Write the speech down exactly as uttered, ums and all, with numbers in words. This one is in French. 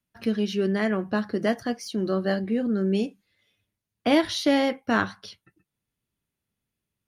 Parc régional en parc d'attractions d'envergure nommé Hershey Park.